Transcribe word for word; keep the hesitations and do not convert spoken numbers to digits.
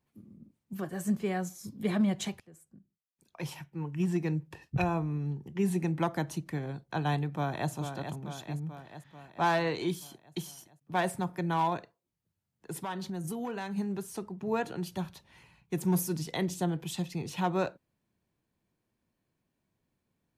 da sind wir ja, wir haben ja Checklisten. Ich habe einen riesigen, ähm, riesigen Blogartikel allein über Erstausstattung geschrieben, weil ich, ich weiß noch genau, es war nicht mehr so lang hin bis zur Geburt und ich dachte, jetzt musst du dich endlich damit beschäftigen. Ich habe